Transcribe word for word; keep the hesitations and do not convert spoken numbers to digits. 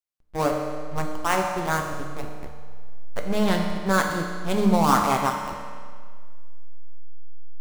or more spicy on the picture. But man could not use any more at all.